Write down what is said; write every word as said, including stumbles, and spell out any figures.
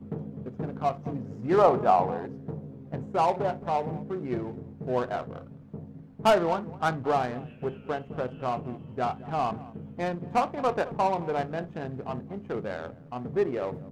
It's going to cost you zero dollars and solve that problem for you forever. Hi everyone, I'm Brian with French Press Coffee dot com, and talking about that column that I mentioned on the intro there, on the video,